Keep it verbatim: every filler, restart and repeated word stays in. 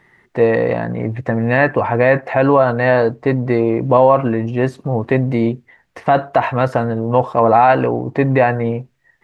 ت- يعني فيتامينات وحاجات حلوة ان هي تدي باور للجسم، وتدي تفتح مثلا المخ او العقل، وتدي يعني